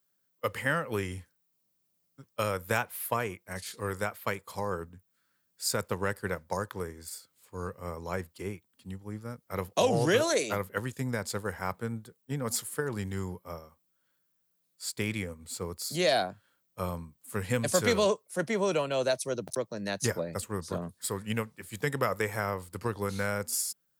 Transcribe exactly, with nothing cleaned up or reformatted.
apparently, uh, that fight actually, or that fight card, set the record at Barclays for a uh, live gate. Can you believe that? Out of oh, all really? The, out of everything that's ever happened, you know, it's a fairly new uh, stadium, so it's yeah. Um, for him, and for to, people for people who don't know, that's where the Brooklyn Nets yeah, play. That's where the Brooklyn. So. so you know, if you think about, it, they have the Brooklyn Nets,